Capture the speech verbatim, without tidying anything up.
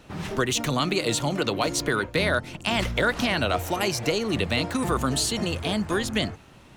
British Columbia is home to the White Spirit Bear, and Air Canada flies daily to Vancouver from Sydney and Brisbane.